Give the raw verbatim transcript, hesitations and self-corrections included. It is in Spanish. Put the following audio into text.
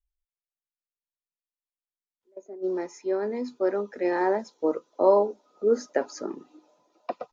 Las animaciones fueron creadas por O. Gustafsson.